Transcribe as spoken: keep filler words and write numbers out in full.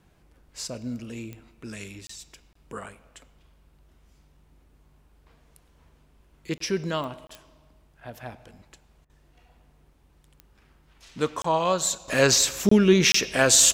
suddenly blazed bright. It should not have happened. The cause, as foolish as